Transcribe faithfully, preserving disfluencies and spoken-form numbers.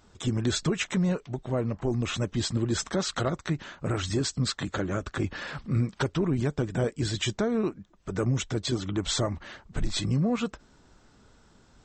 такими листочками, буквально полнуш написанного листка с краткой рождественской колядкой, которую я тогда и зачитаю, потому что отец Глеб сам прийти не может.